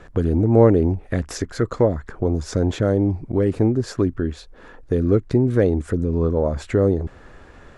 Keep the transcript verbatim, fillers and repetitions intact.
But in the morning, at six o'clock, when the sunshine wakened the sleepers, they looked in vain for the little Australian.